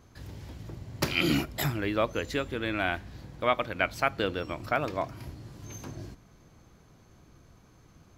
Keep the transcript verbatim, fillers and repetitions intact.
lấy gió cửa trước, cho nên là các bác có thể đặt sát tường được, nó cũng khá là gọn.